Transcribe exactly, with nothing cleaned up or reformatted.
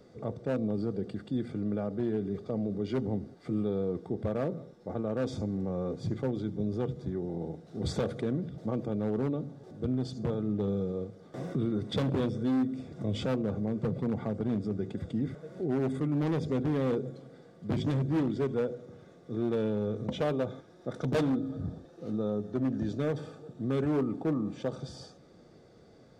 أبطالنا زاد كيف كيف الملاعبية اللي قاموا بواجبهم في الكوباراب، وعلى راسهم سي فوزي بنزرتي وستاف كامل معناتها نورونا. بالنسبة للتشامبيونز ليج إن شاء الله معناتها نكونوا حاضرين زاد كيف كيف. وفي المناسبة دي باش نهديو زاد إن شاء الله قبل ألفين وتسعطاش مليون لكل شخص